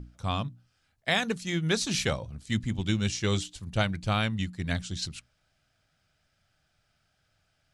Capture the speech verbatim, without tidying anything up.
com. And if you miss a show, and a few people do miss shows from time to time, you can actually subscribe